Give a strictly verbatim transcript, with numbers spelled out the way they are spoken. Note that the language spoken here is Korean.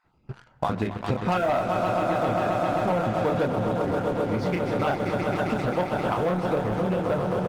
완전히 개파 쪽에서 이제 유권자 정도가 되시겠지만 자원수가 대통령이라는